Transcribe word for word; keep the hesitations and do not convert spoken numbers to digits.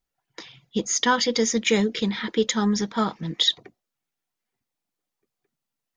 It started as a joke in Happy Tom's apartment.